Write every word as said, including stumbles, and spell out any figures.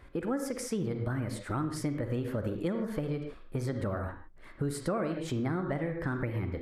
It was succeeded by a strong sympathy for the ill-fated Isidora, whose story she now better comprehended.